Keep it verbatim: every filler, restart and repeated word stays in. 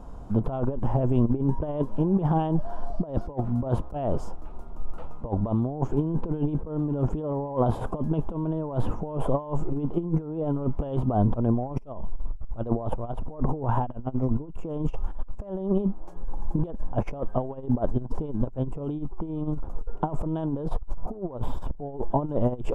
the target having been tagged in behind by Pogba's pass. Pogba moved into the deeper middle field role as Scott McTominay was forced off with injury and replaced by Anthony Martial. But it was Rashford who had another good change, failing it get a shot away, but instead eventually teeing up Fernandes, who was full on the edge